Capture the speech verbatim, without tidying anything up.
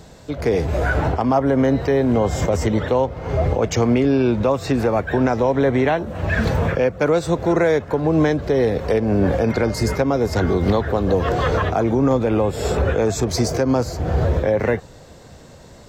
Que amablemente nos facilitó ocho mil dosis de vacuna doble viral, eh, pero eso ocurre comúnmente en, entre el sistema de salud, ¿no? Cuando alguno de los eh, subsistemas eh,